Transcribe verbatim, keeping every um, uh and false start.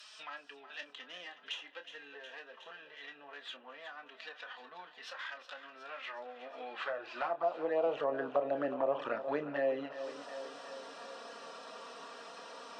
وما عنده الامكانيه باش يبدل هذا الكل، لانه رئيس الجمهوريه عنده ثلاثه حلول: يصحح القانون ويرجعوا فعل اللعبه، ولا يرجعوا للبرلمان مره اخرى وين